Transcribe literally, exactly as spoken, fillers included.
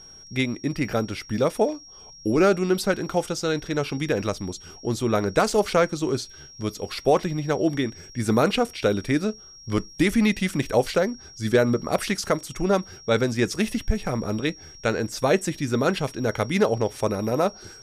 gegen integrante Spieler vor, oder du nimmst halt in Kauf, dass du deinen Trainer schon wieder entlassen musst. Und solange das auf Schalke so ist, wird es auch sportlich nicht nach oben gehen. Diese Mannschaft, steile These, wird definitiv nicht aufsteigen. Sie werden mit dem Abstiegskampf zu tun haben, weil wenn sie jetzt richtig Pech haben, André, dann entzweit sich diese Mannschaft in der Kabine auch noch voneinander,